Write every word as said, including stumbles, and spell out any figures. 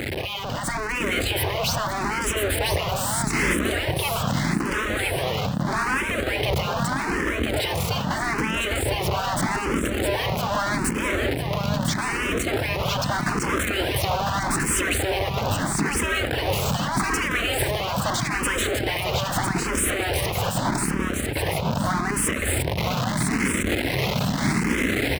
And as I read it, if there's some amazing business, don't give up. Don't give up. We're not going to break it down. We're not going to break it just as I read these words and these mental words and the words trying to grab onto our contemporary these words and sourcing it and sourcing it. But those activities and the message translation to message translation is the most successful. It's the most successful. Romans six. Romans six.